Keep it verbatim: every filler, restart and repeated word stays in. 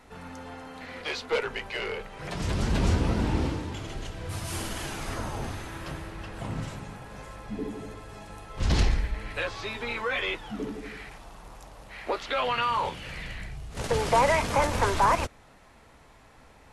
This better be good. S C V ready. What's going on? We better send some body